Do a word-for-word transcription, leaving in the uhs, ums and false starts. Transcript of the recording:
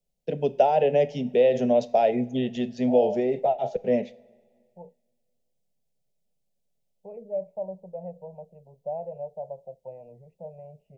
tributária, né, que impede o nosso país de, de desenvolver e ir para frente. Pois é, tu falou sobre a reforma tributária, né? Eu estava acompanhando justamente